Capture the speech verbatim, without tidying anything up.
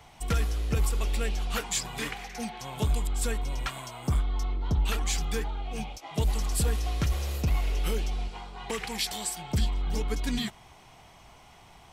Bleibst aber klein, halt mich mit dick und wart auf die Zeit. Halt mich mit dick und wart auf die Zeit. Hey, bald durch Straßen wie Robert De Niro.